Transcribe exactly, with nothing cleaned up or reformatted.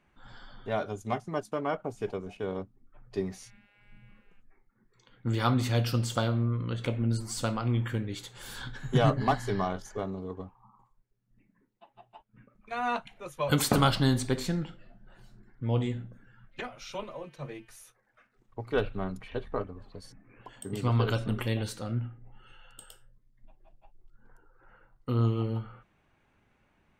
Ja, das ist maximal zweimal passiert, dass ich äh, Dings. Wir haben dich halt schon zwei, ich glaube mindestens zweimal angekündigt. Ja, maximal zweimal sogar. Na, das war. Hüpfst du mal schnell ins Bettchen, Modi? Ja, schon unterwegs. Guck gleich mal im Chat gerade, was das. Ich mach mal gerade eine Playlist an. Äh.